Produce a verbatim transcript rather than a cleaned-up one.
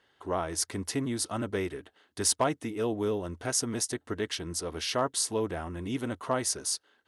rise continues unabated, despite the ill will and pessimistic predictions of a sharp slowdown and even a crisis.